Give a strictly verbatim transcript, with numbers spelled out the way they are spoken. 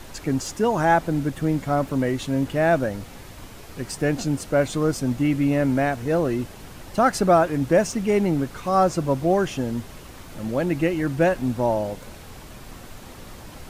can still happen between conformation and calving. Extension specialist and D V M Matt Hilly talks about investigating the cause of abortion and when to get your vet involved.